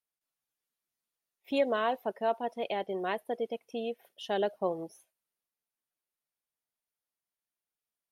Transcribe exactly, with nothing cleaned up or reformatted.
Viermal verkörperte er den Meisterdetektiv Sherlock Holmes.